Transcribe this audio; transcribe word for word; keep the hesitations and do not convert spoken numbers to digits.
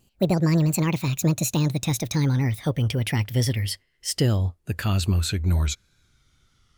We build monuments and artifacts meant to stand the test of time on Earth, hoping to attract visitors. Still, the cosmos ignores